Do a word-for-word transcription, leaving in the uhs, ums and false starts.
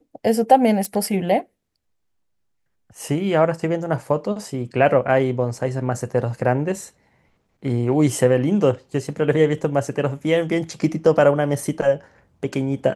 Eso también es posible. Sí, ahora estoy viendo unas fotos y claro, hay bonsáis en maceteros grandes y uy, se ve lindo. Yo siempre los había visto en maceteros bien, bien chiquititos para una mesita pequeñita.